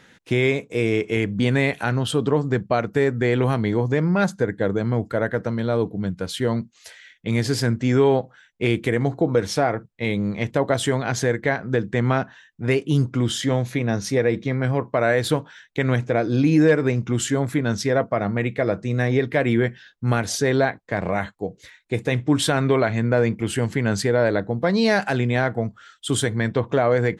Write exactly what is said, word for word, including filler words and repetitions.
que eh, eh, viene a nosotros de parte de los amigos de Mastercard. Déjenme buscar acá también la documentación. En ese sentido, eh, queremos conversar en esta ocasión acerca del tema de inclusión financiera. ¿Y quién mejor para eso que nuestra líder de inclusión financiera para América Latina y el Caribe, Marcela Carrasco, que está impulsando la agenda de inclusión financiera de la compañía, alineada con sus segmentos claves de